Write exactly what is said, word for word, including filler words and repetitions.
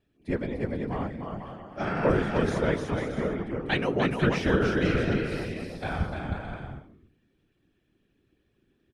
Do you have anything in mind? Or is it just like, I know one for sure.